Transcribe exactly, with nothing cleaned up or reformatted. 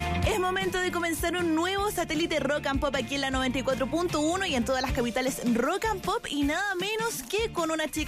Es momento de comenzar un nuevo satélite Rock and Pop aquí en la noventa y cuatro punto uno y en todas las capitales Rock and Pop, y nada menos que con una chica